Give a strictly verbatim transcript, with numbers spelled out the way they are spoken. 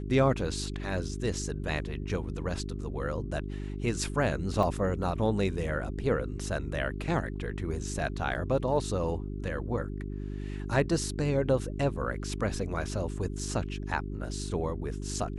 The artist has this advantage over the rest of the world, that his friends offer not only their appearance and their character to his satire, but also their work. I despaired of ever expressing myself with such aptness or with such